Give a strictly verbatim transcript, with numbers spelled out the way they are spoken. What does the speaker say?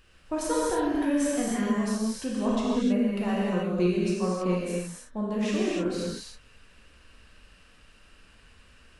For some time, Chris and Anna stood watching the men carry out babies or kids on their shoulders.